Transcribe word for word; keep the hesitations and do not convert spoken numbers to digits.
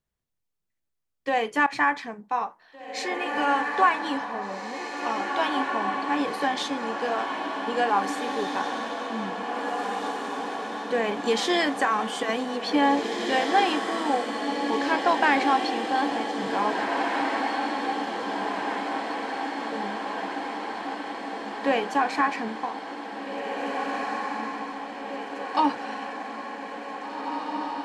对，叫沙尘暴，是那个段奕宏，呃，段奕宏他也算是一个一个老戏骨吧，嗯。对，也是讲悬疑片。对，那一部我看豆瓣上评分还挺高的。对，叫《沙尘暴》。哦，